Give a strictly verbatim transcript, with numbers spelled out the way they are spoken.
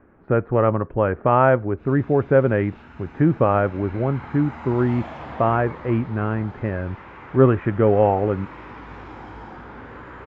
So that's what I'm going to play. Five with three, four, seven, eight, with two, five, with one, two, three, five, eight, nine, ten. Really should go all, and